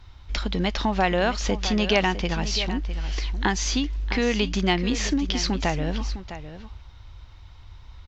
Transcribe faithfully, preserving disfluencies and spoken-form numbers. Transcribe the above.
de mettre en valeur cette inégale intégration, ainsi que les dynamismes qui sont à l'œuvre